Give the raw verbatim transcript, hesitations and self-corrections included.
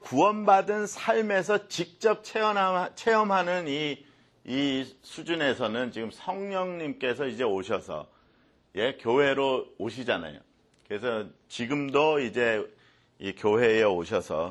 구원받은 삶에서 직접 체험하는 이, 이 수준에서는 지금 성령님께서 이제 오셔서 예, 교회로 오시잖아요. 그래서 지금도 이제 이 교회에 오셔서